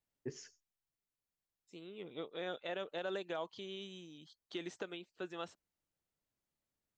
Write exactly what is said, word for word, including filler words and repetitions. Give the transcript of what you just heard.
Isso. Sim, eu, eu- era, era legal que, que eles também faziam